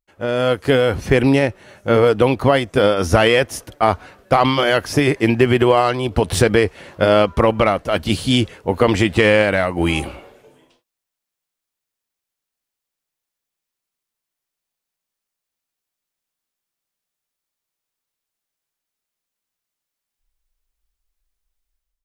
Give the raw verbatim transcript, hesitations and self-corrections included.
k firmě Don't Quite zajet a tam jaksi individuální potřeby probrat a tichý okamžitě reagují.